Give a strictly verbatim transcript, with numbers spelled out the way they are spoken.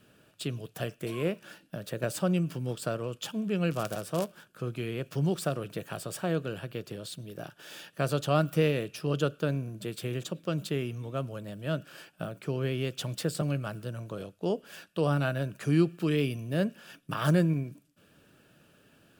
못할 때에 제가 선임 부목사로 청빙을 받아서 그 교회의 부목사로 이제 가서 사역을 하게 되었습니다. 가서 저한테 주어졌던 이제 제일 첫 번째 임무가 뭐냐면 어, 교회의 정체성을 만드는 거였고, 또 하나는 교육부에 있는 많은